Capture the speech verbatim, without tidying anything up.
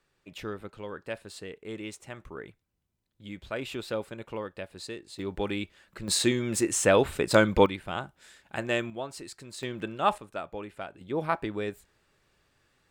nature of a caloric deficit, it is temporary. You place yourself in a caloric deficit, so your body consumes itself, its own body fat, and then once it's consumed enough of that body fat that you're happy with,